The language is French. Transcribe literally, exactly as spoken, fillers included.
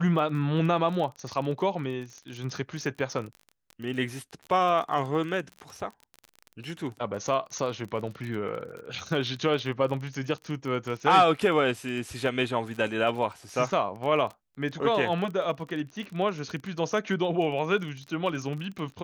plus ma, mon âme à moi. Ça sera mon corps, mais je ne serai plus cette personne. Mais il n'existe pas un remède pour ça? Du tout. Ah bah ça, ça je vais pas non plus, euh... je, tu vois, je vais pas non plus te dire toute euh, ta série. Ah ok, ouais, si jamais j'ai envie d'aller la voir, c'est ça? C'est ça, voilà. Mais en tout cas, okay. En mode apocalyptique, moi je serais plus dans ça que dans World War Z où justement les zombies peuvent